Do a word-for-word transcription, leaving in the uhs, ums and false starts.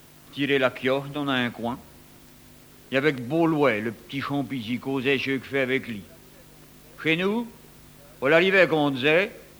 tirer la kiosque dans un coin. Et avec Beaulouet, le petit champi qui causait ce que fait avec lui. Chez nous, on l'arrivait qu'on disait,